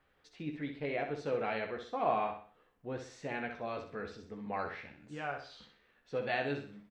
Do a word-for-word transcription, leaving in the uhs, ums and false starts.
T three K episode I ever saw was Santa Claus versus the Martians. Yes. So that is